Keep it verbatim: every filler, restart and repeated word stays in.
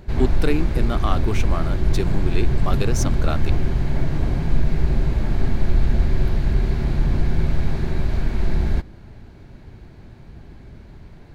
ഉത്രൈൻ എന്ന ആഘോഷമാണ് ജമ്മുവിലെ മകരസംക്രാന്തി.